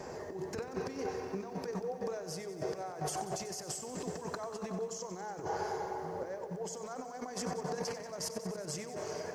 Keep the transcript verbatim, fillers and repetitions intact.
O Trump não pegou o Brasil para discutir esse assunto por causa de Bolsonaro. É, o Bolsonaro não é mais importante que a relação do Brasil